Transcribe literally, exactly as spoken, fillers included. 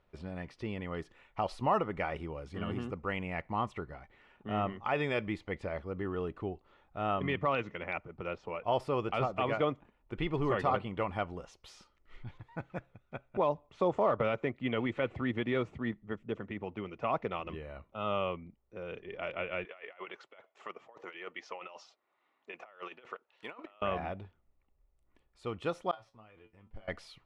in N X T anyways, how smart of a guy he was. You know, mm-hmm. he's the brainiac monster guy. Mm-hmm. Um, I think that'd be spectacular. That'd be really cool. Um, I mean, it probably isn't going to happen, but that's what. Also, the, t- I was, the, I was guy, going, the people who sorry, are talking don't have lisps. Well, so far, but I think, you know, we've had three videos, three different people doing the talking on them. Yeah. Um, uh, I, I, I would expect for the fourth video to be someone else entirely different. You know, um, bad. So just last night at Impact's